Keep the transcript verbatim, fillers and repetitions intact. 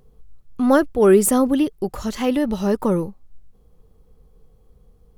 মই পৰি যাওঁ বুলি ওখ ঠাইলৈ ভয় কৰোঁ।